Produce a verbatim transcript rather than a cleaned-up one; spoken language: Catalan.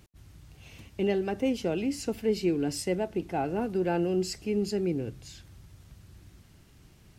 En el mateix oli sofregiu la ceba picada durant uns quinze minuts.